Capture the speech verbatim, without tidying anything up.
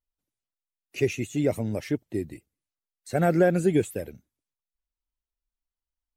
Keşikçi yaxınlaşıb dedi: "Sənədlərinizi göstərin."